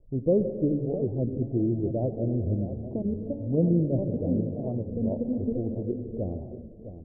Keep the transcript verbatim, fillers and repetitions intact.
We both did what we had to do without any hindrance. When we met again at one o'clock, we thought of it done.